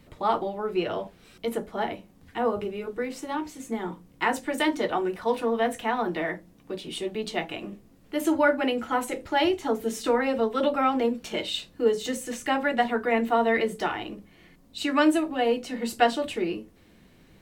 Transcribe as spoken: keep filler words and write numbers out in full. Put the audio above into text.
Plot will reveal. It's a play. I will give you a brief synopsis now, as presented on the Cultural Events calendar, which you should be checking. This award-winning classic play tells the story of a little girl named Tish, who has just discovered that her grandfather is dying. She runs away to her special tree,